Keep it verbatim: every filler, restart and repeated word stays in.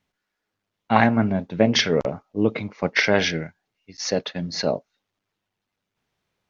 "I'm an adventurer looking for treasure," he said to himself.